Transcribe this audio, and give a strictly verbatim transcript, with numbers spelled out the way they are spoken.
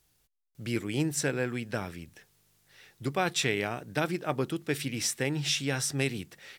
Biruințele lui David. După aceea, David a bătut pe filisteni și i-a smerit